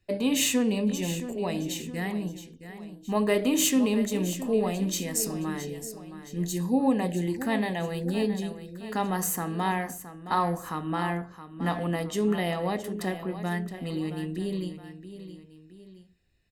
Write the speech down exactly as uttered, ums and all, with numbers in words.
Mogadishu ni mji mkuu wa nchi gani? Mogadishu ni mji mkuu wa nchi ya Somalia. Mji huu unajulikana na wenyeji kama Samar au Hamar na una jumla ya watu takriban milioni mbili.